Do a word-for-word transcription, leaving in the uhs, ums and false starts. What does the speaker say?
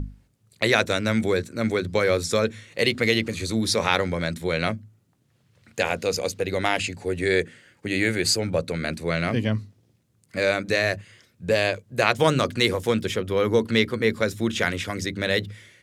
Egyáltalán nem volt, nem volt baj azzal. Erik meg egyébként is az U huszonháromba ment volna. Tehát az, az pedig a másik, hogy, hogy a jövő szombaton ment volna. Igen. De, de, de hát vannak néha fontosabb dolgok, még, még ha ez furcsán is hangzik, mert egy,